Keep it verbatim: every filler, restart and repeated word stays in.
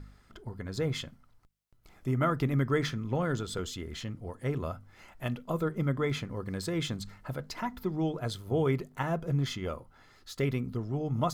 organization. The American Immigration Lawyers Association, or A L A, and other immigration organizations have attacked the rule as void ab initio, stating the rule must